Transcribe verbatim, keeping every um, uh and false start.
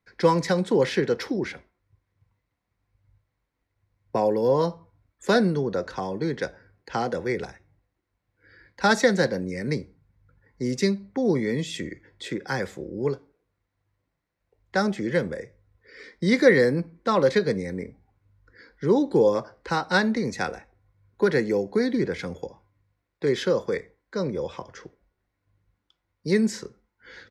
装腔作势的畜生。保罗愤怒地考虑着他的未来，他现在的年龄已经不允许去爱抚屋了。当局认为，一个人到了这个年龄，如果他安定下来，过着有规律的生活，对社会更有好处。因此